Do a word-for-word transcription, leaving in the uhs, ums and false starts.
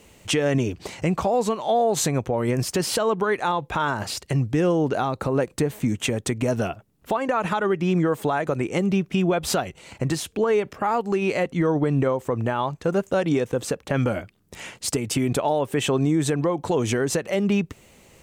journey and calls on all Singaporeans to celebrate our past and build our collective future together. Find out how to redeem your flag on the N D P website and display it proudly at your window from now to the thirtieth of September. Stay tuned to all official news and road closures at N D P.